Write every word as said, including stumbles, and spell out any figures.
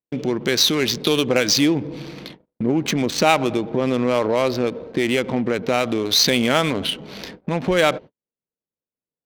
por pessoas de todo o Brasil. No último sábado, quando Noel Rosa teria completado cem anos, não foi a